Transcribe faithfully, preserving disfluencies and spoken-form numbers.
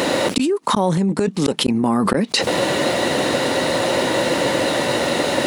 Do you call him good-looking, Margaret?